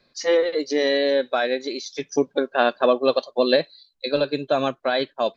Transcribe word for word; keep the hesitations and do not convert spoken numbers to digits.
হচ্ছে এই যে বাইরের যে স্ট্রিট ফুড খাবারগুলোর কথা বললে, এগুলো কিন্তু আমার প্রায় খাওয়া